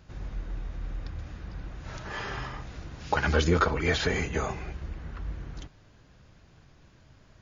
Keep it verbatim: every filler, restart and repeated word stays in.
Quan em vas dir el que volies fer, jo...